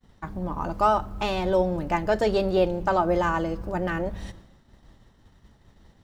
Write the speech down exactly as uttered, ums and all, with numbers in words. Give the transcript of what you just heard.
คุณหมอแล้วก็แอร์ลงเหมือนกันก็จะเย็นๆตลอดเวลาเลยวันนั้น